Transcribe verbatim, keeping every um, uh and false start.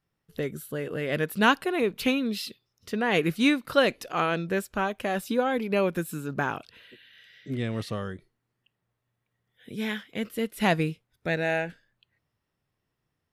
things lately, and it's not going to change tonight. If you've clicked on this podcast, you already know what this is about. Yeah, we're sorry. Yeah, it's it's heavy, but uh